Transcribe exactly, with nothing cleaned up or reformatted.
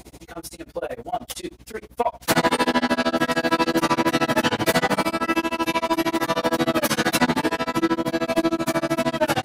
He comes to play. One, two, three, four.